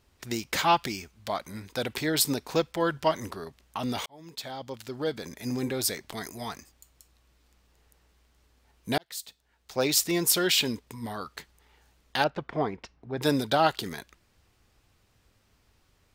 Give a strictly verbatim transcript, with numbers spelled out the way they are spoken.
the Copy button that appears in the Clipboard button group on the Home tab of the ribbon in Windows eight point one. Next, place the insertion mark at the point within the document.